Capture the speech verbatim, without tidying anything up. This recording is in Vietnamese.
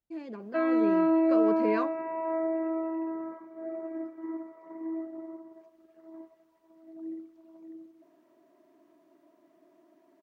Hay đóng đau gì? Cậu có thế không?